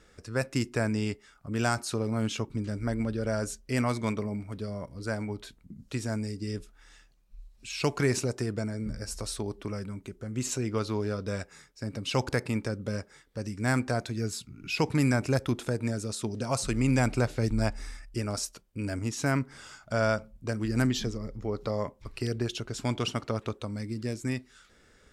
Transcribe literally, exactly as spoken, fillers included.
vetíteni, ami látszólag nagyon sok mindent megmagyaráz. Én azt gondolom, hogy a, az elmúlt tizennégy év sok részletében ezt a szót tulajdonképpen visszaigazolja, de szerintem sok tekintetben pedig nem, tehát hogy ez sok mindent le tud fedni ez a szó, de az, hogy mindent lefedne, én azt nem hiszem, de ugye nem is ez volt a kérdés, csak ezt fontosnak tartottam megjegyezni.